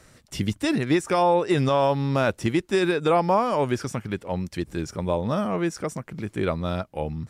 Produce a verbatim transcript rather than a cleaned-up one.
Twitter. Vi skal innom Twitter-drama, og vi skal snakke litt om Twitter-skandalene, og vi skal snakke litt grann om